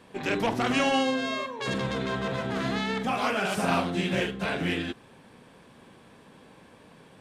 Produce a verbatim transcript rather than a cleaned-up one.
Des porte-avions, car la sardine est à l'huile.